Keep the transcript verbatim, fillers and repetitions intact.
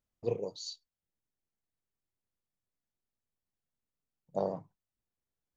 الراس. اه